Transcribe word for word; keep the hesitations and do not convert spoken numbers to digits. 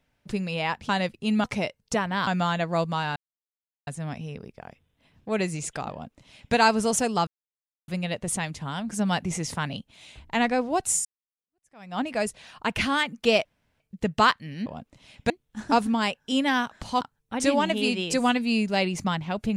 helping me out, kind of in my pocket, done up. My mind, I rolled my eyes and went, here we go. What does this guy want? But I was also loving it at the same time because I'm like, this is funny. And I go, what's what's going on? He goes, I can't get the button but of my inner pocket. Do one of you this. do one of you ladies mind helping